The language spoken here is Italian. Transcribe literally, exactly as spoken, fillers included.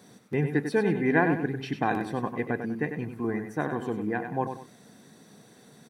Le infezioni virali principali sono epatite, influenza, rosolia, morbillo.